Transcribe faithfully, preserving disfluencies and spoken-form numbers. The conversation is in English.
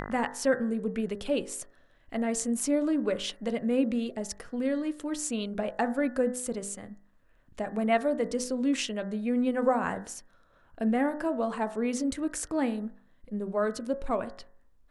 That certainly would be the case, and I sincerely wish that it may be as clearly foreseen by every good citizen that whenever the dissolution of the Union arrives, America will have reason to exclaim, in the words of the poet,